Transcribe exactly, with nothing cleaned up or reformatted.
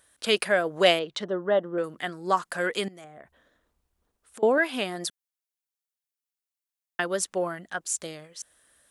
Take her away to the Red Room and lock her in there. Four hands I was born upstairs.